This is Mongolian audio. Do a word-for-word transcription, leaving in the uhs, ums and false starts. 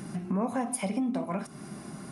муухай царгин дугарах